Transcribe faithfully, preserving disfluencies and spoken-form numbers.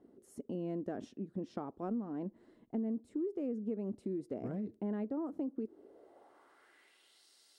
and uh, sh- you can shop online. And then Tuesday is Giving Tuesday. Right. And I don't think we